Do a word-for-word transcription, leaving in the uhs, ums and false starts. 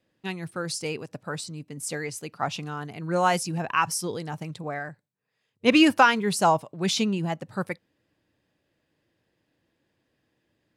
on your first date with the person you've been seriously crushing on and realize you have absolutely nothing to wear. Maybe you find yourself wishing you had the perfect